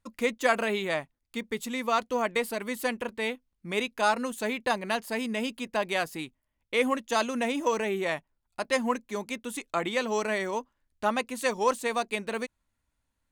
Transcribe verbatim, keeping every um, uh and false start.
ਖਿਝ ਚੜ੍ਹ ਰਹੀ ਹੈ ਕਿ ਪਿਛਲੀ ਵਾਰ ਤੁਹਾਡੇ ਸਰਵਿਸ ਸੈਂਟਰ 'ਤੇ ਮੇਰੀ ਕਾਰ ਨੂੰ ਸਹੀ ਢੰਗ ਨਾਲ ਸਹੀ ਨਹੀਂ ਕੀਤਾ ਗਿਆ ਸੀ। ਇਹ ਹੁਣ ਚਾਲੂ ਨਹੀਂ ਹੋ ਰਹੀ ਹੈ ਅਤੇ ਹੁਣ ਕਿਉਂਕਿ ਤੁਸੀਂ ਅੜੀਅਲ ਹੋ ਰਹੇ ਹੋ, ਤਾਂ ਮੈਂ ਕਿਸੇ ਹੋਰ ਸੇਵਾ ਕੇਂਦਰ ਵਿੱਚ